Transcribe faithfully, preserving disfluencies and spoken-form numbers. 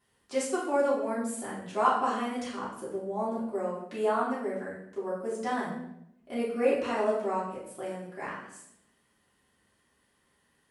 Just before the warm sun dropped behind the tops of the walnut grove beyond the river, the work was done, and a great pile of rockets lay on the grass.